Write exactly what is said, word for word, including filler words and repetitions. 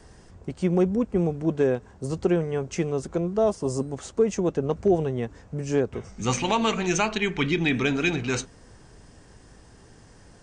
який в майбутньому буде з дотриманням чинного законодавства забезпечувати наповнення бюджету. За словами організаторів, подібний брейн-ринг для